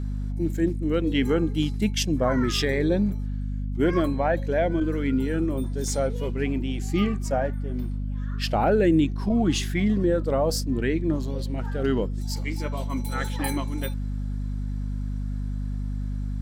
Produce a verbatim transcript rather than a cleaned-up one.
finden würden, die würden die dicksten Bäume schälen, würden einen Wald gleich mal ruinieren und deshalb verbringen die viel Zeit im Stall. Eine Kuh ist viel mehr draußen, Regen und sowas macht ja überhaupt nichts. Du kriegst aber auch am Tag schnell mal hundert